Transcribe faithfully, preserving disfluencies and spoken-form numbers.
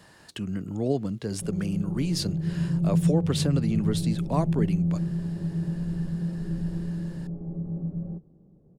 student enrollment as the main reason. Uh, four percent of the university's operating budget.